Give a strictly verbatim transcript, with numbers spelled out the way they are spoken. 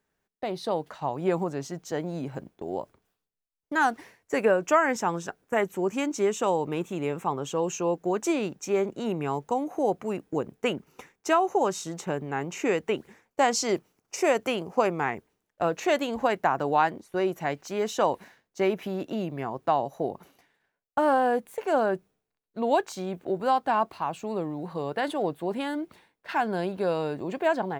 备受考验或者是争议很多。那这个庄人祥在昨天接受媒体联访的时候说，国际间疫苗供货不稳定，交货时程难确定，但是确定会买，呃，确定会打得完，所以才接受这一批疫苗到货。呃，这个逻辑我不知道大家爬梳的如何，但是我昨天看了一个，我就不要讲哪